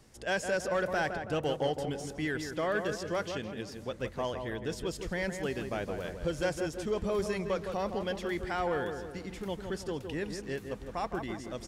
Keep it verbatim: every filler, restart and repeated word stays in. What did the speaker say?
S S Artifact Double Ultimate Spear. Star Destruction is what they call it here. This was translated, by the way. Possesses two opposing but complementary powers. The Eternal Crystal gives it the properties of